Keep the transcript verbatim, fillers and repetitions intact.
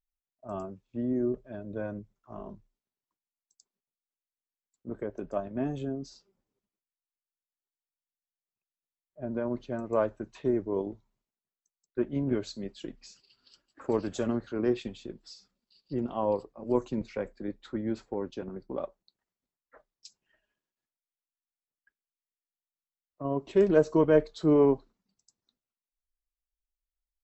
uh, view and then um, look at the dimensions. And then we can write the table, the inverse matrix for the genomic relationships in our working directory to use for Genomic Lab. Okay, let's go back to